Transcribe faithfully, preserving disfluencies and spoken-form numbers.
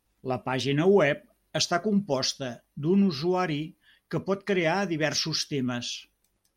La pàgina web està composta d'un usuari que pot crear diversos temes.